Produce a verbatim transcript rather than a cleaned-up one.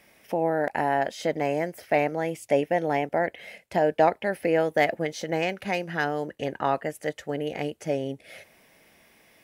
For uh, Shanann's family, Stephen Lambert told Doctor Phil that when Shanann came home in August of twenty eighteen,